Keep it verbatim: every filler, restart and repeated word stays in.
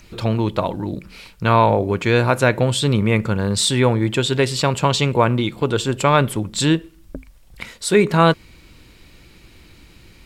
通路导入。然后我觉得它在公司里面可能适用于就是类似像创新管理或者是专案组织，所以它